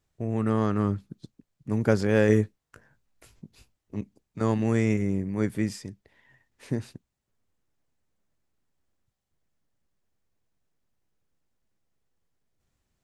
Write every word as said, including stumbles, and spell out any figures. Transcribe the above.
Uh, no, no, nunca llegué ahí. Mm, No, muy, muy difícil.